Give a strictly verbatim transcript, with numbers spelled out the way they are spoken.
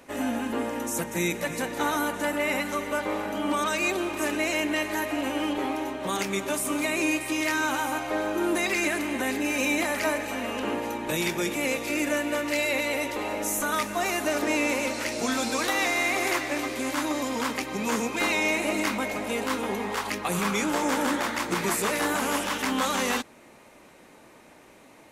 සතේකට ආදරේ ඔබ මායිම් කලේ නැතත් මාමි දොසුයයි කියා දෙවියන් දනියගත් දෛවයේ ඉරණ මේ සාපයද මේ උළුදුලේ පෙන්කිරු මුහුමේ මත්කිරු අහිමි වූ ඔබ සොයා මාය